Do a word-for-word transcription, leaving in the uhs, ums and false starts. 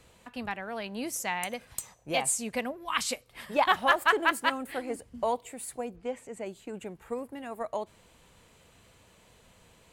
Talking about earlier, and you said yes, it's, you can wash it. Yeah, Halston is known for his ultra suede. This is a huge improvement over ultra.